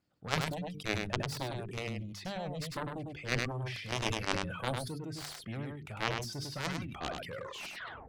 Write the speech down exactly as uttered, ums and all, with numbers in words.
Last week, in episode eighty-two, we spoke with Pedro Shea, host of the Spirit Guide Society podcast.